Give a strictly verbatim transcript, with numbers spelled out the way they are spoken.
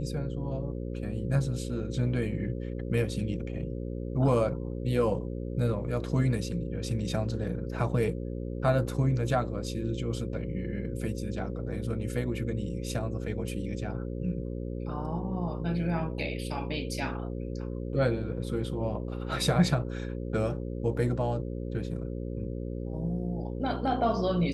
虽然说便宜，但是是针对于没有行李的便宜。如果你有那种要托运的行李，有行李箱之类的，它会它的托运的价格其实就是等于飞机的价格，等于说你飞过去跟你箱子飞过去一个价。嗯，哦，那就要给双倍价了。对对对，所以说想想得我背个包就行了。哦，那那到时候你